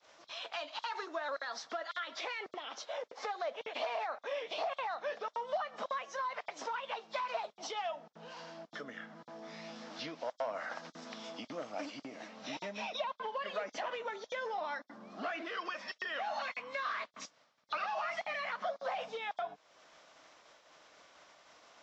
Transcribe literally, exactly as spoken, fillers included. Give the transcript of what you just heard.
and everywhere else, but I cannot fill it here, here, the one place that I've been trying to get into. Come here. You are, you are right here. Do you hear me? Yeah, but why don't you tell me where you are? Right here with you. You are not.